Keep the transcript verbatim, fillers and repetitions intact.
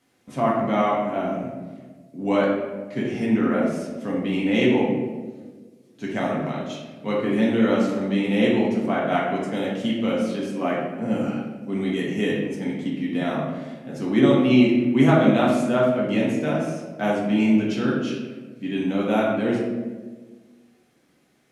talk about uh, what could hinder us from being able to counterpunch, what could hinder us from being able to fight back, what's going to keep us just like, ugh, when we get hit, it's going to keep you down. And so we don't need, we have enough stuff against us as being the church. If you didn't know that, there's